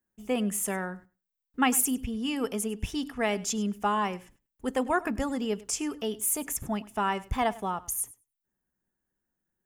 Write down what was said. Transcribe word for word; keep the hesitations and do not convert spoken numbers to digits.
things, sir. My C P U is a Peak-Red Gen five with a workability of two eighty-six point five petaflops.